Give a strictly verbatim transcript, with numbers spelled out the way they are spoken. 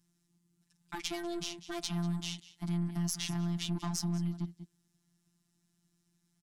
Our challenge, my challenge. I didn't ask Shyla if she also wanted it.